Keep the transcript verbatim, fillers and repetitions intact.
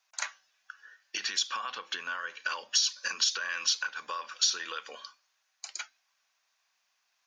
It is part of Dinaric Alps and stands at above sea level.